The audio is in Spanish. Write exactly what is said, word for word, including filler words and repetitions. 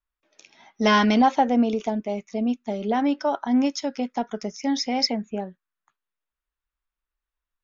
Las amenazas de militantes extremistas islámicos han hecho que esta protección sea esencial.